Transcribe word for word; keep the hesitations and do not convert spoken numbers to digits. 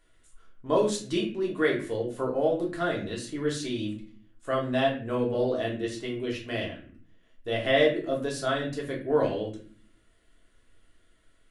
most deeply grateful for all the kindness he received from that noble and distinguished man, the head of the scientific world,